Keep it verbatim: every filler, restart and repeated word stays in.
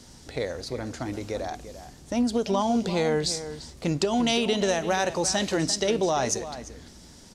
pair is what I'm trying to get at. Things with lone pairs can donate into that radical center and stabilize it.